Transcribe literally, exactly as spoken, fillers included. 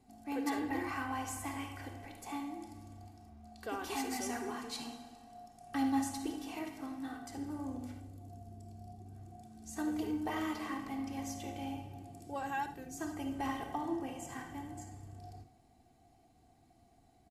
Remember pretending. How I said I could pretend? God, the cameras so are cool. watching. I must be careful not to move. Something bad happened yesterday. What happened? Something bad always happens.